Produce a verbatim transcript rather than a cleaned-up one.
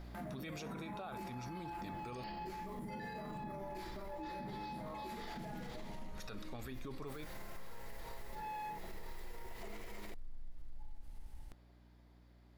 Podemos acreditar que temos muito tempo pela... Portanto, convém que eu aproveite.